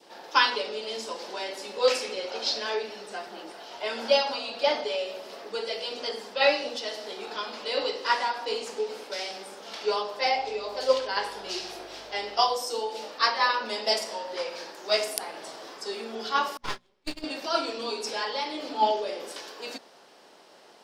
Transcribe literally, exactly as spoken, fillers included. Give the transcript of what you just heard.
find the meanings of words, you go to the dictionary interface. And then when you get there with the games, it's very interesting. You can play with other Facebook friends, your, fe your fellow classmates, and also other members of the website. So you will have fun. Before you know it, you are learning more words. If you